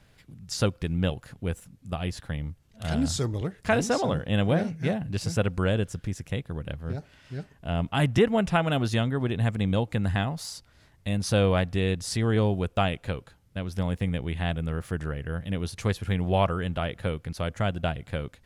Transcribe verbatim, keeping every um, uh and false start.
soaked in milk with the ice cream. Kind of uh, similar. Kind of similar in a way, yeah. yeah. yeah. Just yeah. instead of bread, it's a piece of cake or whatever. Yeah, yeah. Um, I did one time when I was younger. We didn't have any milk in the house, and so I did cereal with Diet Coke. That was the only thing that we had in the refrigerator, and it was a choice between water and Diet Coke, and so I tried the Diet Coke.